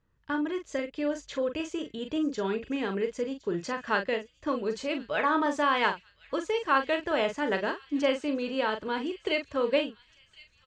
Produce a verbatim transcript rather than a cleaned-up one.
अमृतसर के उस छोटे से ईटिंग जॉइंट में अमृतसरी कुलचा खाकर तो मुझे बड़ा मजा आया। उसे खाकर तो ऐसा लगा जैसे मेरी आत्मा ही तृप्त हो गई।